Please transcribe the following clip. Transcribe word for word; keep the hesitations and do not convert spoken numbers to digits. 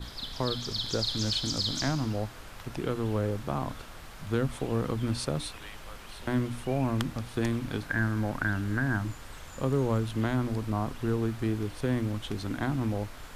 part of the definition of an animal, but the other way about. Therefore, of necessity, by the same form, a thing is animal and man. Otherwise, man would not really be the thing which is an animal,